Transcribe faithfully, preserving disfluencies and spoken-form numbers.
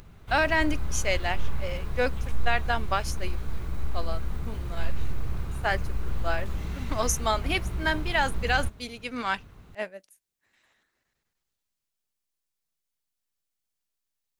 Öğrendik bir şeyler. Ee, Göktürklerden başlayıp falan Hunlar, Selçuklular, Osmanlı hepsinden biraz biraz bilgim var. Evet.